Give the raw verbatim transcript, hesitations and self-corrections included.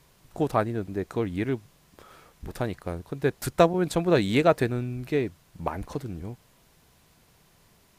듣고 다니는데 그걸 이해를 못하니까. 근데 듣다 보면 전부 다 이해가 되는 게 많거든요.